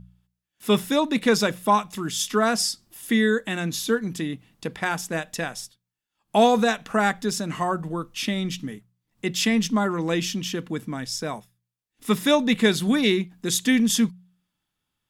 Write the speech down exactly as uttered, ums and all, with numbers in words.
Fulfilled because I fought through stress, fear, and uncertainty to pass that test. All that practice and hard work changed me. It changed my relationship with myself. Fulfilled because we, the students who